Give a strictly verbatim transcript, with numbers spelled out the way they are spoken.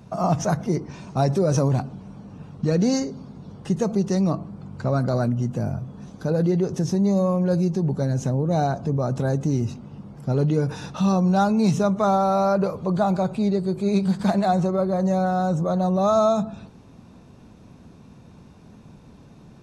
Ah, sakit. Ah, itu asam urat. Jadi kita pergi tengok kawan-kawan kita. Kalau dia duduk tersenyum lagi tu bukan asam urat, tu arthritis. Kalau dia ha, menangis sampai duk pegang kaki dia ke kiri ke kanan sebagainya, subhanallah,